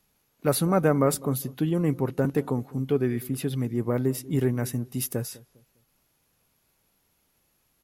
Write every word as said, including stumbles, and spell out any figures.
La suma de ambas constituye un importante conjunto de edificios medievales y renacentistas.